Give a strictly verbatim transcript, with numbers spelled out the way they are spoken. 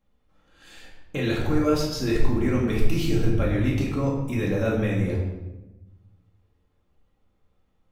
En las cuevas se descubrieron vestigios del Paleolítico y de la Edad Media.